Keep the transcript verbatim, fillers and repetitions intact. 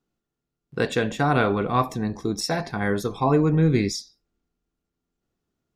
The chanchada would often include satires of Hollywood movies.